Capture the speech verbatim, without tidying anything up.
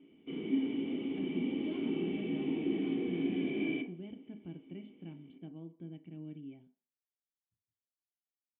Coberta per tres trams de volta de creueria.